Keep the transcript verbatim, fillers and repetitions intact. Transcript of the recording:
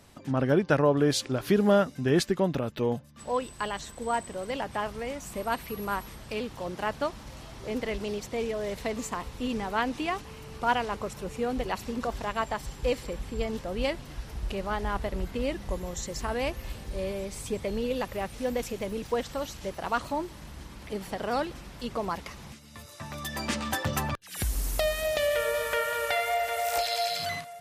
Margarita Robles la firma de este contrato. Hoy a las cuatro de la tarde se va a firmar el contrato entre el Ministerio de Defensa y Navantia para la construcción de las cinco fragatas F ciento diez que van a permitir, como se sabe, eh, siete mil, la creación de siete mil puestos de trabajo en Ferrol y comarca.